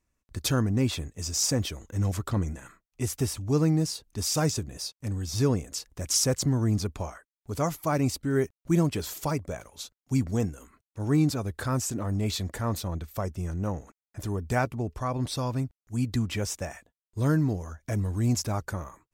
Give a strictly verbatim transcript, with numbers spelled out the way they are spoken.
Determination is essential in overcoming them. It's this willingness, decisiveness, and resilience that sets Marines apart. With our fighting spirit, we don't just fight battles, we win them. Marines are the constant our nation counts on to fight the unknown. And through adaptable problem solving, we do just that. Learn more at marines dot com.